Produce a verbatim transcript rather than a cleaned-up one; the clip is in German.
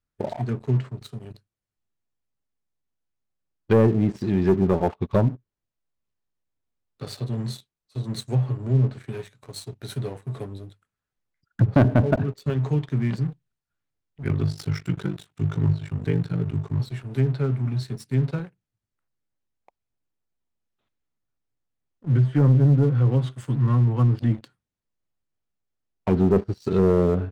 Boah. Wie der Code funktioniert. Wer, wie, wie sind wir darauf gekommen? Das hat uns, das hat uns Wochen, Monate vielleicht gekostet, bis wir darauf gekommen sind. Das ist ein Code gewesen. Wir haben das zerstückelt. Du kümmerst dich um den Teil, du kümmerst dich um den Teil, du liest jetzt den Teil. Bis wir am Ende herausgefunden haben, woran es liegt. Also das ist äh,